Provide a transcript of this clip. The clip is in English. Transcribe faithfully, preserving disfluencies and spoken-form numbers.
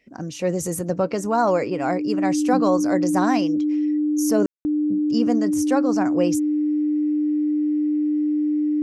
I'm sure this is in the book as well, where, you know, our, even our struggles are designed so that even the struggles aren't wasted.